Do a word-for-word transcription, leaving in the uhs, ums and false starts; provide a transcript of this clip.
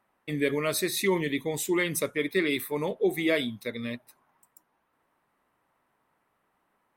Prendere una sessione di consulenza per telefono o via internet.